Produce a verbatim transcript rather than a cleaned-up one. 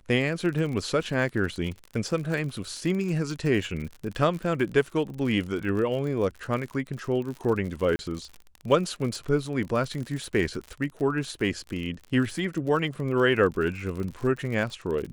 They answered him with such accuracy, and sometimes with seeming hesitation, that Tom found it difficult to believe that they were only electronically controlled recording devices. Once, when supposedly blasting through space at three-quarters space speed, he received a warning from the radar bridge of an approaching asteroid.